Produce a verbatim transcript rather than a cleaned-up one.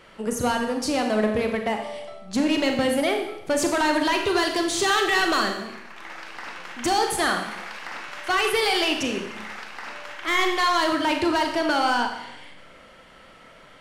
നമുക്ക് സ്വാഗതം ചെയ്യാം നമ്മുടെ പ്രിയപ്പെട്ട jury members-നെ. First of all, I would like to welcome Shan Rahman, Jyotsna, Faisal L A T, and now I would like to welcome our